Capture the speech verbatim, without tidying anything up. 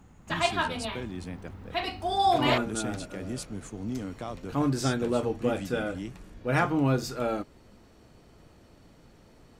จะให้ทำยังไงให้ไปกู้ไหม Colin designed the level, but uh, what happened was uh,